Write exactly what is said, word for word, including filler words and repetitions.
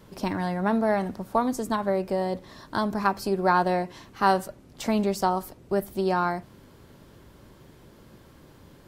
you can't really remember and the performance is not very good, um, perhaps you'd rather have trained yourself with V R.